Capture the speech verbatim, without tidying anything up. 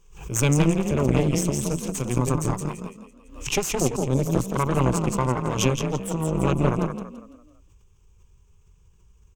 Země, kterou její soused chce vymazat zákony. V Česku ministr spravedlnosti Pavel Blažek odsunul v lednu.